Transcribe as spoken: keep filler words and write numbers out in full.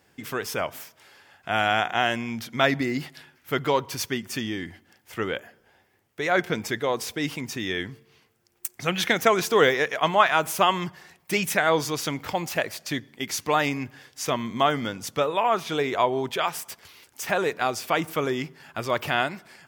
for itself, uh, and maybe for God to speak to you through it. Be open to God speaking to you. So I'm just going to tell this story. I might add some details or some context to explain some moments, but largely I will just tell it as faithfully as I can,